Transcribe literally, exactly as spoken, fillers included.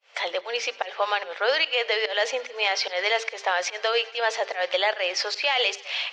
El alcalde municipal Juan Manuel Rodríguez debido a las intimidaciones de las que estaban siendo víctimas a través de las redes sociales.